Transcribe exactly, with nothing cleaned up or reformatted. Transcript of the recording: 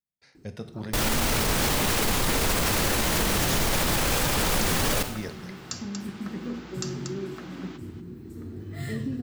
Этот уровень вверх.